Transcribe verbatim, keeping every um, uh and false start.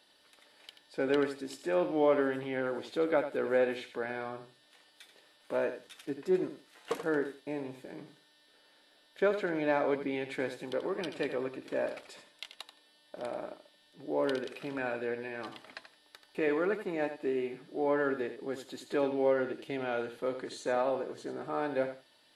So there was distilled water in here. We still got the reddish brown, but it didn't hurt anything. Filtering it out would be interesting, but we're going to take a look at that uh, water that came out of there now. Okay, we're looking at the water that was distilled water that came out of the Focus cell that was in the Honda.